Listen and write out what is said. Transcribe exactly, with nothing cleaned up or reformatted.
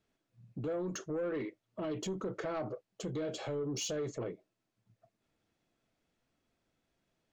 Don't worry, I took a cab to get home safely.